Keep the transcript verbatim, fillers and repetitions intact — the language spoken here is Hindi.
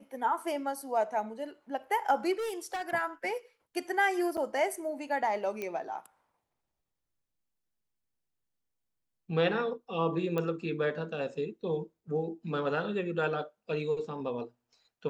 इतना फेमस हुआ था, मुझे लगता है अभी भी इंस्टाग्राम पे कितना यूज होता है इस मूवी का डायलॉग ये वाला। मैं ना अभी मतलब कि बैठा था ऐसे ही, तो वो मैं बता रहा हूँ जब ये डायलॉग अरिगो सांबा वाला, तो